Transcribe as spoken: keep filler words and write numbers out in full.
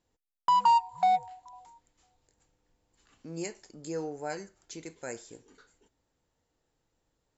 нет гео вайлд черепахи